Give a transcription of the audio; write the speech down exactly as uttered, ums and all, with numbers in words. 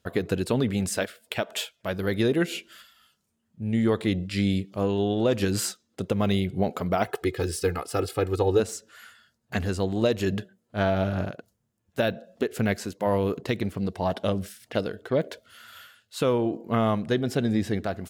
market that it's only being safe kept by the regulators. New York A G alleges that the money won't come back because they're not satisfied with all this, and has alleged uh, that Bitfinex has borrowed, taken from the pot of Tether, correct? So um, they've been sending these things back and